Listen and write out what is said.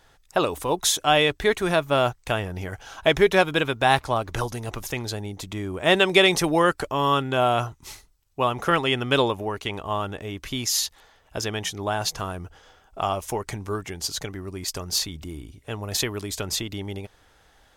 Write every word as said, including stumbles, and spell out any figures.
Hello, folks. I appear to have, uh, Kyan here. I appear to have a bit of a backlog building up of things I need to do. And I'm getting to work on, uh, well, I'm currently in the middle of working on a piece, as I mentioned last time, uh, for Convergence. It's going to be released on C D. And when I say released on C D, meaning